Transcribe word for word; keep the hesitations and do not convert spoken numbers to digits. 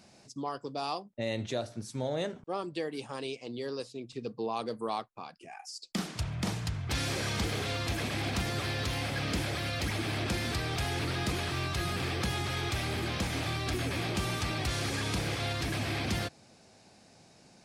It's Mark LaBelle and Justin Smolian from Dirty Honey, and you're listening to the Blog of Rock podcast.